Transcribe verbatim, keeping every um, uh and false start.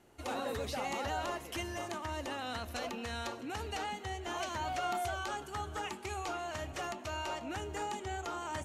وشيلات كلنا على فنا من بيننا بساط والضحك والدبات من دون راس